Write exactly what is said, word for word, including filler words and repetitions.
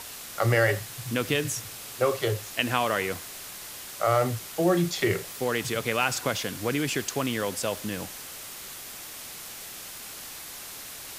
I'm married. No kids? No kids. And how old are you? I'm forty-two. forty-two. Okay, last question. What do you wish your twenty-year-old self knew?